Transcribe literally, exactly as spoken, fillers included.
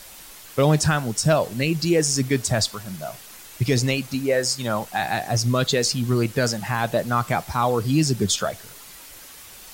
But only time will tell. Nate Diaz is a good test for him, though, because Nate Diaz, you know, a- as much as he really doesn't have that knockout power, he is a good striker.